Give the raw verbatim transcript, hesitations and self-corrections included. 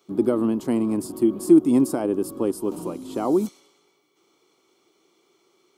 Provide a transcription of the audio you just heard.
the Government Training Institute and see what the inside of this place looks like, shall we?